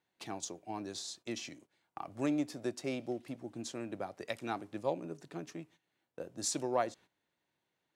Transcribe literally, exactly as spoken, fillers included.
Council on this issue, uh, bringing to the table people concerned about the economic development of the country, the, the civil rights